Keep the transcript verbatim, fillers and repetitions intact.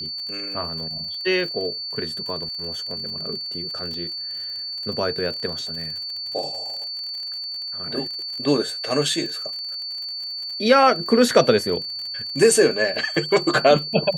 うんあのしてこうクレジットカードも申し込んでもらうっていう感じのバイトやってましたね。ああ、はいどどうですか、楽しいですか？いやー苦しかったですよ。ですよね。僕あの